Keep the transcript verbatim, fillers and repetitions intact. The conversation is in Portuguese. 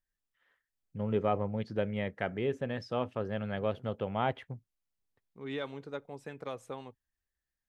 não levava muito da minha cabeça, né? Só fazendo o negócio no automático. Não ia muito da concentração no